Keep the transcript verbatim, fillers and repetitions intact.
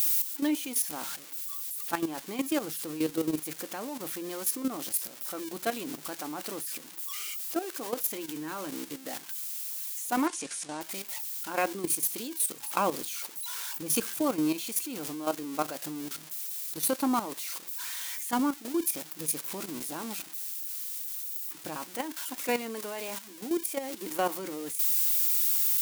но еще и свахой. Понятное дело, что в ее доме этих каталогов имелось множество, как гуталина у кота Матроскина. Только вот с оригиналами беда. Сама всех сватает, а родную сестрицу, Аллочку, до сих пор не осчастливила молодым богатым мужем. Да что там Аллочку? Сама Гутя до сих пор не замужем. Правда, откровенно говоря, Гутя едва вырвалась